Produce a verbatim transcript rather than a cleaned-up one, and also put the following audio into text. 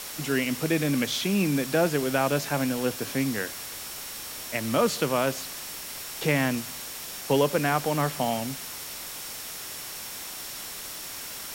surgery and put it in a machine that does it without us having to lift a finger. And most of us can pull up an app on our phone,